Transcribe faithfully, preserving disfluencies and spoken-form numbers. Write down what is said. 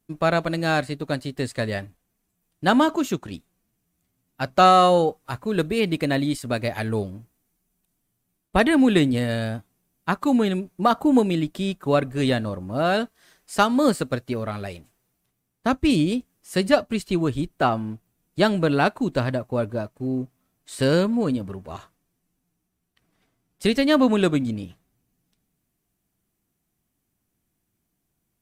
para pendengar Si Tukang Cerita sekalian. Nama aku Syukri. Atau aku lebih dikenali sebagai Along. Pada mulanya, aku, mem- aku memiliki keluarga yang normal sama seperti orang lain. Tapi, sejak peristiwa hitam yang berlaku terhadap keluarga aku, semuanya berubah. Ceritanya bermula begini.